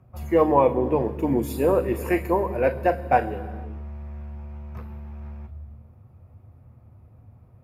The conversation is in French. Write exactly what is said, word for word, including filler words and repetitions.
Particulièrement abondant en Tomossien et fréquent à l'habitat pagne.